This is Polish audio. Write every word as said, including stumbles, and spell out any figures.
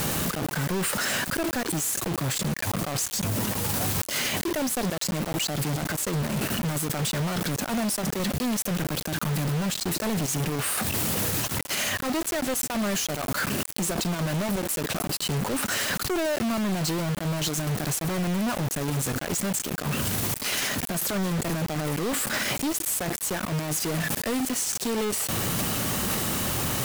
kropka ruf kropka is ukośnik polski. Witam serdecznie po przerwie wakacyjnej. Nazywam się Margaret Adam-Softyr i jestem reporterką wiadomości w telewizji RUF. Audycja Wyspa ma już rok i zaczynamy nowy cykl odcinków, który mamy nadzieję pomoże zainteresowanym nauce języka islandzkiego. Na stronie internetowej RUF jest sekcja o nazwie Auðskilið